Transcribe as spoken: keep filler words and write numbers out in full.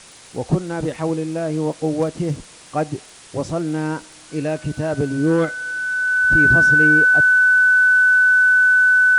وكنا بحول الله وقوته قد وصلنا إلى كتاب البيوع في فصل